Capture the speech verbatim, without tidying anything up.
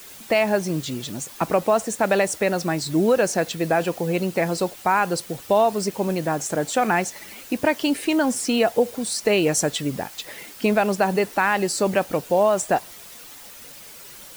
Terras indígenas. A proposta estabelece penas mais duras se a atividade ocorrer em terras ocupadas por povos e comunidades tradicionais e para quem financia ou custeia essa atividade. Quem vai nos dar detalhes sobre a proposta